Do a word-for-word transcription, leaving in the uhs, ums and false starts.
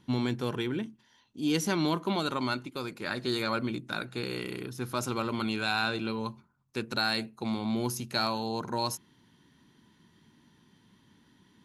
un momento horrible. Y ese amor como de romántico de que, ay, que llegaba el militar, que se fue a salvar la humanidad y luego te trae como música o rosas